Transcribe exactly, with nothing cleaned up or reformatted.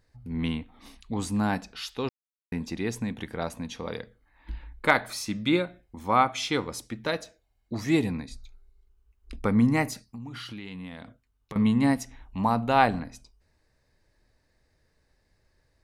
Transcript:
Узнать, что же за интересный и прекрасный человек. Как в себе вообще воспитать уверенность, поменять мышление, поменять модальность.